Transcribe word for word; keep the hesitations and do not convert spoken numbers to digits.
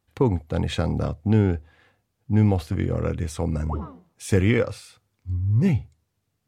punkt där ni kände att nu, nu måste vi göra det som en seriös? Nej.